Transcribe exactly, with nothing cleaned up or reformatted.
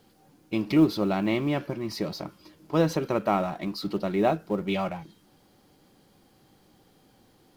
Incluso la anemia perniciosa puede ser tratada en su totalidad por vía oral.